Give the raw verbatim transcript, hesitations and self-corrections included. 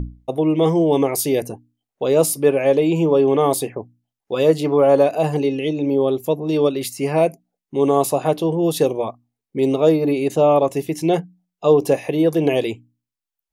ظلمه ومعصيته ويصبر عليه ويناصحه، ويجب على أهل العلم والفضل والاجتهاد مناصحته سرا من غير إثارة فتنة أو تحريض عليه.